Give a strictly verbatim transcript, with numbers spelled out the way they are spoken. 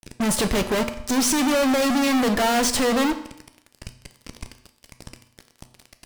Mister Pickwick, do you see the old lady in the gauze turban?